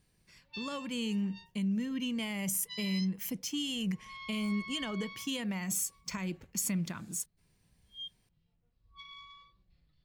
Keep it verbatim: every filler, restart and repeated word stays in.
bloating and moodiness and fatigue and, you know, the P M S type symptoms.